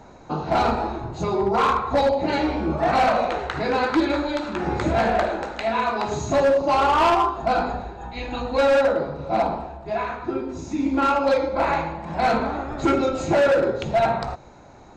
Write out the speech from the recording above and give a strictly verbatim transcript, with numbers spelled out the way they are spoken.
Uh, so rock cocaine, uh, can I get a witness? Uh, and I was so far uh, in the world uh, that I couldn't see my way back uh, to the church. Uh,